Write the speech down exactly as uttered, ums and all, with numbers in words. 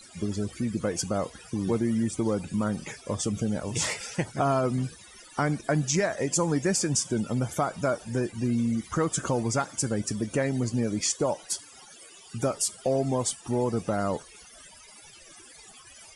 there was a few debates about mm. whether you used the word mank or something else. um, and and yet, it's only this incident and the fact that the, the protocol was activated, the game was nearly stopped, that's almost brought about